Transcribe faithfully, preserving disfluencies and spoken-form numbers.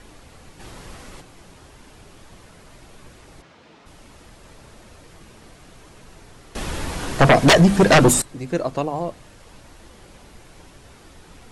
طبعا لا دي فرقه، بص دي فرقه طالعه